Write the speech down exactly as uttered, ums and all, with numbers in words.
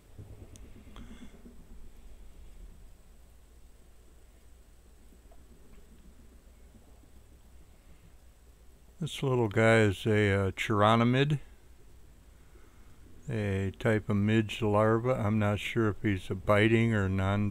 This little guy is a uh, chironomid, a type of midge larva. I'm not sure if he's a biting or non